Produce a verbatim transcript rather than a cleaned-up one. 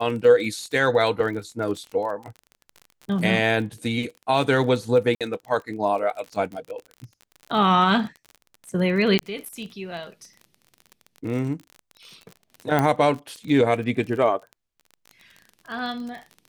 under a stairwell during a snowstorm. Mm-hmm. And the other was living in the parking lot outside my building. Aw. So they really did seek you out. Mm-hmm. Now, how about you? How did you get your dog? Um,